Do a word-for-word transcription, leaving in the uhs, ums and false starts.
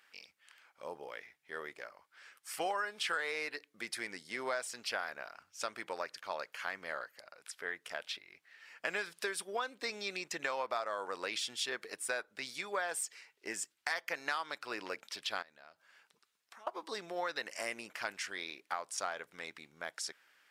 Oh boy, here we go. Foreign trade between the U S and China. Some people like to call it Chimerica. It's very catchy. And if there's one thing you need to know about our relationship, it's that the U S is economically linked to China, probably more than any country outside of maybe Mexico